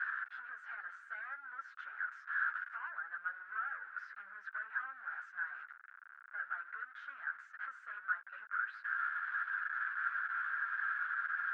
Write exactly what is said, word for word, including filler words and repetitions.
He has had a sad mischance, fallen among rogues in his way home last night, but by good chance has saved my papers.